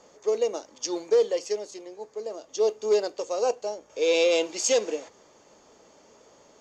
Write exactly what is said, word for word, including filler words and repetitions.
problema. Yumbel la hicieron sin ningún problema. Yo estuve en Antofagasta en diciembre.